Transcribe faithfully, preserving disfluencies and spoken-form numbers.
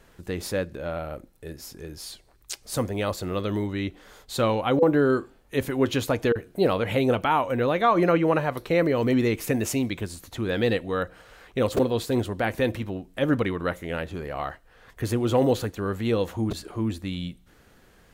that they said uh, is is something else in another movie. So I wonder if it was just like they're, you know, they're hanging about and they're like, oh, you know, you want to have a cameo. Maybe they extend the scene because it's the two of them in it, where, you know, it's one of those things where back then people, everybody would recognize who they are, because it was almost like the reveal of who's who's the